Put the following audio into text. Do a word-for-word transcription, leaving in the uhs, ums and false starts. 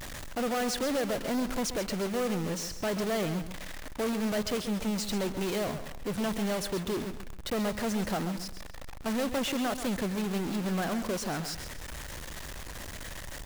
Otherwise, were there but any prospect of avoiding this, by delaying, or even by taking things to make me ill, if nothing else would do, till my cousin comes, I hope I should not think of leaving even my uncle's house.